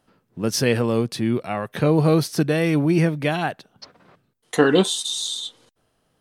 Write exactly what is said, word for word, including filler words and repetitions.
Let's say hello to our co-host today. We have got Curtis.